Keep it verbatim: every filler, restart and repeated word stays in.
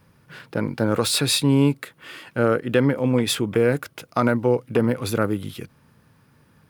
ten, ten rozcestník, jde mi o můj subjekt, anebo jde mi o zdraví dítě.